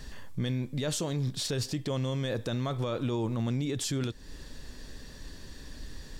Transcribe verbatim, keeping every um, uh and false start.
Men jeg så en statistik, der var noget med, at Danmark var, lå nummer niogtyve.